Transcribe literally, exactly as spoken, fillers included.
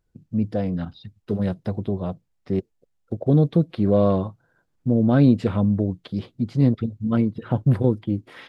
みたいな仕事もやったことがあって、そこの時は、もう毎日繁忙期、一年とも毎日繁忙期